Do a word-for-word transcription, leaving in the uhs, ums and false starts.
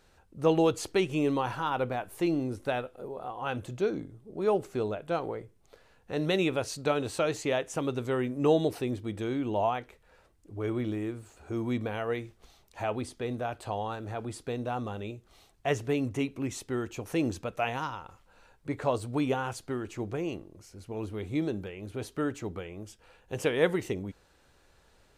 the Lord speaking in my heart about things that I'm to do. We all feel that, don't we? And many of us don't associate some of the very normal things we do, like where we live, who we marry, how we spend our time, how we spend our money, as being deeply spiritual things, but they are, because we are spiritual beings. As well as we're human beings, we're spiritual beings. And so everything we